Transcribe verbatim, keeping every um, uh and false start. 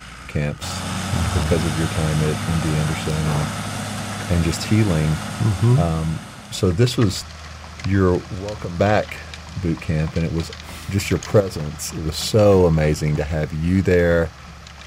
camps because of your time at M D Anderson and, and just healing. Mm-hmm. Um, so this was your welcome back boot camp, and it was just your presence. It was so amazing to have you there